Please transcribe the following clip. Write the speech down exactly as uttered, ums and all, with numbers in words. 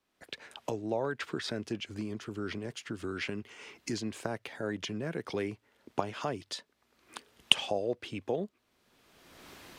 A large percentage of the introversion-extroversion is in fact carried genetically by height. Tall people